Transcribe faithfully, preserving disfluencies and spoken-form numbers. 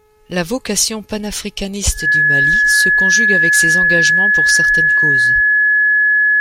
La vocation panafricaniste du Mali se conjugue avec ses engagements pour certaines causes.